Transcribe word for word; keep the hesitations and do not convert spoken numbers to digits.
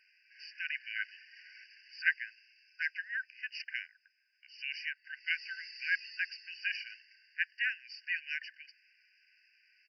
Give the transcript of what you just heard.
Study Bible. Second, Doctor Mark Hitchcock, Associate Professor of Bible Exposition at Dallas Theological.